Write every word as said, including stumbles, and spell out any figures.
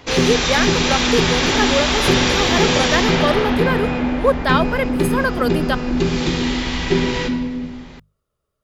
ଏହି ବ୍ୟାଙ୍କ ପ୍ରତି ଟଙ୍କାମୂଳକ ସୁଧହାର ପ୍ରଦାନ କରୁନଥିବାରୁ ମୁଁ ତା ଉପରେ ଭୀଷଣ କ୍ରୋଧିତ।